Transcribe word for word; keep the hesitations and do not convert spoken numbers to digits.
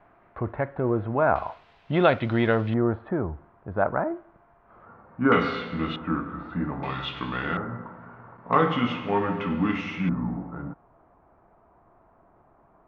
Protecto as well. You like to greet our viewers too, is that right? Yes, Mister Casino Meister Man. I just wanted to wish you